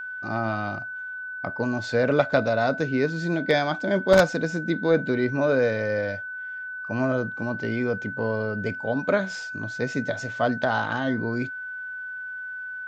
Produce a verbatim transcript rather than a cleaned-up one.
a, a conocer las cataratas y eso, sino que además también puedes hacer ese tipo de turismo de, ¿cómo, cómo te digo? Tipo de compras. No sé si te hace falta algo, ¿viste?